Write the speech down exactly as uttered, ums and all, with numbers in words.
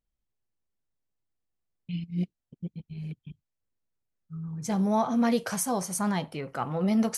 えーえーあーじゃあもうあまり傘をささないっていうか、もうめんどく